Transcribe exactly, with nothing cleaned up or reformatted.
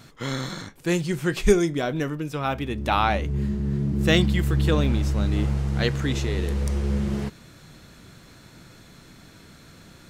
Thank you for killing me. I've never been so happy to die. Thank you for killing me, Slendy. I appreciate it.